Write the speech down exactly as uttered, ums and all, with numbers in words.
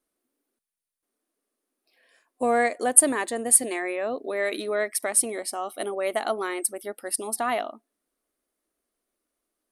Or let's imagine the scenario where you are expressing yourself in a way that aligns with your personal style.